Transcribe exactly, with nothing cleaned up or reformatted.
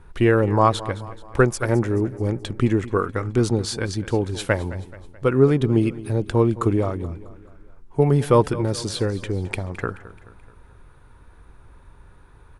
Pierre in Moscow. Prince Andrew went to Petersburg on business, as he told his family, but really to meet Anatoly Kuryagin, whom he felt it necessary to encounter.